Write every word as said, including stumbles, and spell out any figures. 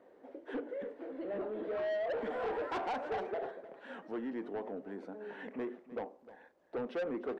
La nouvelle. Voyez les trois complices, hein? Mais bon, ton chum est